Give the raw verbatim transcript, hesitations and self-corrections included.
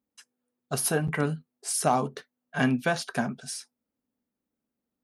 A Central, South and West Campus.